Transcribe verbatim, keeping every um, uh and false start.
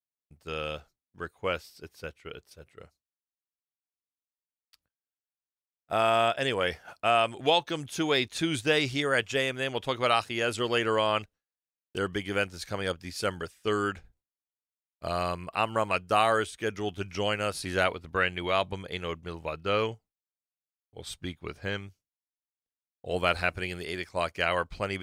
the requests, et cetera, et cetera. Uh, anyway, um, welcome to a Tuesday here at J M N. We'll talk about Achiezer later on. Their big event is coming up December third. Um, Amram Adar is scheduled to join us. He's out with a brand new album, Einod Milvado. We'll speak with him. All that happening in the eight o'clock hour. Plenty